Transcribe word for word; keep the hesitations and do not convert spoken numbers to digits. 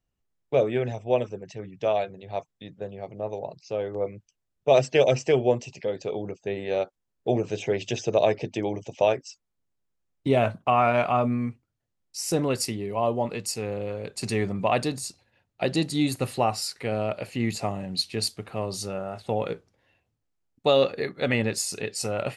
well, you only have one of them until you die, and then you have then you have another one. So, um, but I still I still wanted to go to all of the uh, all of the trees just so that I could do all of the fights. Yeah, I I'm similar to you. I wanted to to do them, but I did I did use the flask uh, a few times just because uh, I thought it. Well, it, I mean, it's it's a